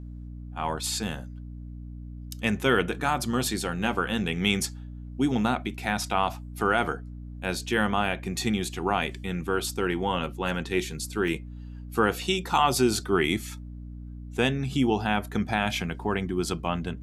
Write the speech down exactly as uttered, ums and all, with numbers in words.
our sin. And third, that God's mercies are never-ending means we will not be cast off forever, as Jeremiah continues to write in verse thirty-one of Lamentations three, "For if he causes grief, then he will have compassion according to his abundant